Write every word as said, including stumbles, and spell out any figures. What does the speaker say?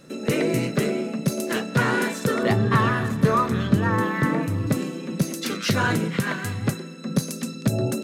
Baby, the eyes don't, the eyes don't lie. You try it high.